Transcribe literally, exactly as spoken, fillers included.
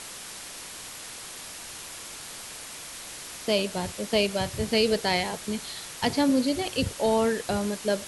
सही बात है, सही बात है, सही बताया आपने। अच्छा, मुझे ना एक और अ, मतलब